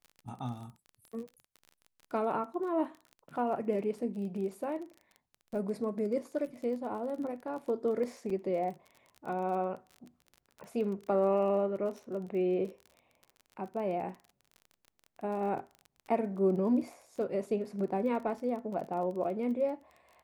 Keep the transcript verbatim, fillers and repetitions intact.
Heeh. Mmm, kalau aku malah kalau dari segi desain, bagus mobil listrik sih, soalnya mereka futuris gitu ya, eee, simpel terus lebih, apa ya, eee, ergonomis se eee, sing sebutannya apa sih aku nggak tahu, pokoknya dia